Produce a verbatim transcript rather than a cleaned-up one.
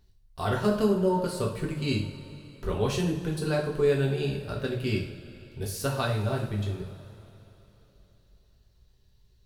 అర్హత ఉన్న ఒక సభ్యుడికి ప్రమోషన్ ఇప్పించలేకపోయానని అతనికి నిస్సహాయంగా అనిపించింది.